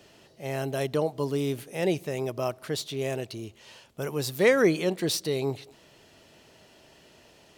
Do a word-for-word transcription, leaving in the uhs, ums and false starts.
and I don't believe anything about Christianity. But it was very interesting